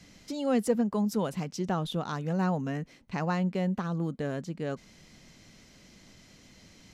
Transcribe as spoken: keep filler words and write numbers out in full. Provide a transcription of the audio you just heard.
是因为这份工作我才知道说啊，原来我们台湾跟大陆的这个